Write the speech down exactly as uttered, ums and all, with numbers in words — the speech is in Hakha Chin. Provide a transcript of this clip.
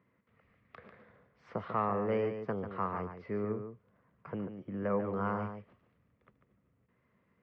Sakhal le cangkhai cu an i lo ngai.